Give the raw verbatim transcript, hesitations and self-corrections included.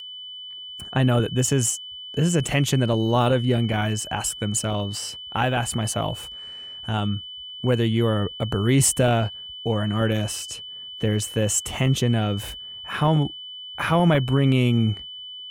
I know that this is this is a tension that a lot of young guys ask themselves. I've asked myself, um, whether you're a barista or an artist, there's this tension of how how am I bringing